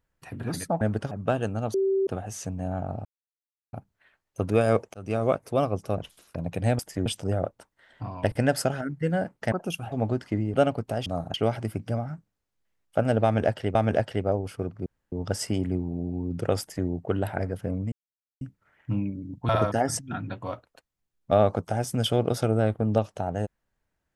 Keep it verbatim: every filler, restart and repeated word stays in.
تحب الحاجات بص، انا بتاخد بالي ان انا بص- كنت بحس انها تضييع تضييع وقت، وانا غلطان يعني. كان هي بس مش تضييع وقت، اه. لكن بصراحه عندنا كان كنتش بحب مجهود كبير. ده انا كنت عايش مع- عايش لوحدي في الجامعه، فانا اللي بعمل اكلي بعمل اكلي بقى، وشربي وغسيلي ودراستي وكل حاجه، فاهمني. مم، كنت فكنت حاسس إن- عندك وقت. اه كنت حاسس ان شغل الاسره ده هيكون ضغط عليا